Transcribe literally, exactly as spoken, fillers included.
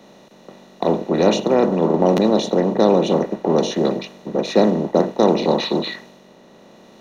El pollastre normalment es trenca a les articulacions, deixant intacte els ossos.